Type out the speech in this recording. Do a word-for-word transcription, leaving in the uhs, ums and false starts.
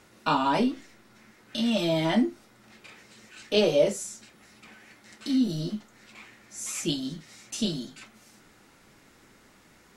I N S E C T.